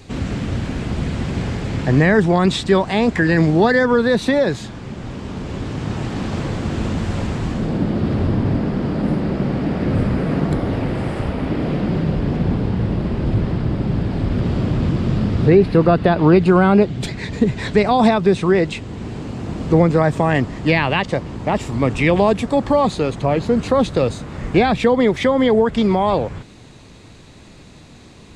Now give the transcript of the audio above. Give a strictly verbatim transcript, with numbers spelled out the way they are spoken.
And there's one still anchored in whatever this is. See, still got that ridge around it. They all have this ridge, the ones that I find. Yeah, that's a that's from a geological process, Tyson. Trust us. Yeah, show me show me a working model.